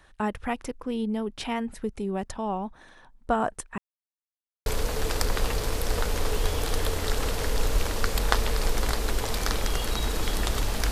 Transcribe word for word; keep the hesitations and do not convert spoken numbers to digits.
I had practically no chance with you at all, but I